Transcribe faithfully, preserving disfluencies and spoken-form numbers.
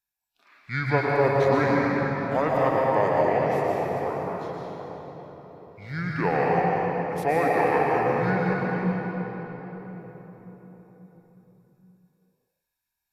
You've had a bad dream. I've had a bad life, friends. You die. If I die, then you die.